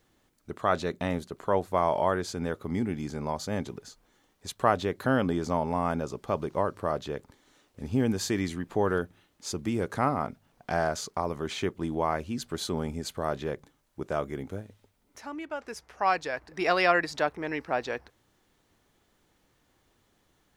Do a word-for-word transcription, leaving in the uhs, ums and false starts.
The project aims to profile artists and their communities in Los Angeles. His project currently is online as a public art project. And here in the city's reporter, Sabiha Khan, asks Oliver Shipley why he's pursuing his project without getting paid. Tell me about this project, the L A Artist Documentary Project.